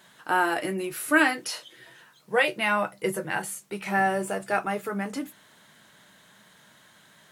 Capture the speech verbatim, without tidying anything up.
Uh, in the front, right now is a mess because I've got my fermented